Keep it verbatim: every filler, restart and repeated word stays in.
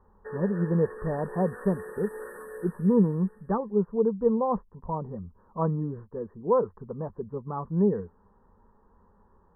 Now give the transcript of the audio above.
Yet even if Tad had sensed this, its meaning doubtless would have been lost upon him, unused as he was to the methods of mountaineers.